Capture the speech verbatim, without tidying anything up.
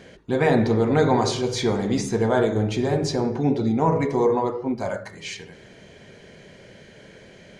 L'evento per noi come associazione, viste le varie coincidenze, è un punto di non ritorno per puntare a crescere.